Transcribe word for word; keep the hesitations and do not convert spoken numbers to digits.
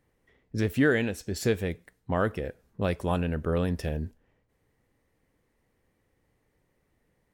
is if you're in a specific market like London or Burlington,